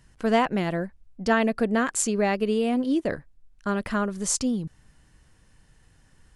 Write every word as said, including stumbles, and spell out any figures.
For that matter, Dinah could not see Raggedy Ann either, on account of the steam.